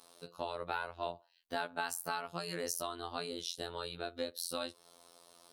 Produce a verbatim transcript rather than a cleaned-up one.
کاربرها در بسترهای رسانه‌های اجتماعی و وبسایت